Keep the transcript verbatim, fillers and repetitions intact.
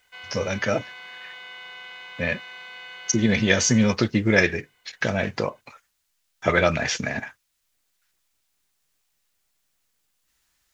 となんか、ね、次の日休みの時ぐらいで行かないと食べらんないですね。